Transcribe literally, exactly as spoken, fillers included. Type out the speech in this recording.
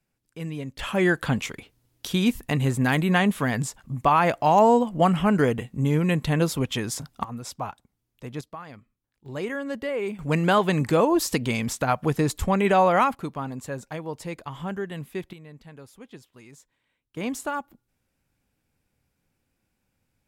in the entire country. Keith and his ninety-nine friends buy all one hundred new Nintendo Switches on the spot. They just buy them. Later in the day, when Melvin goes to GameStop with his twenty dollars off coupon and says, "I will take one hundred fifty Nintendo Switches, please," GameStop